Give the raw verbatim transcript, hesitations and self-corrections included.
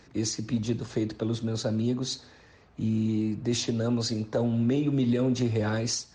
esse pedido feito pelos meus amigos e destinamos então meio milhão de reais